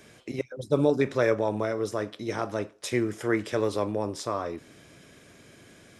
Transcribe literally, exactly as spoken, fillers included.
Yeah, it was the multiplayer one where it was like you had like two, three killers on one side.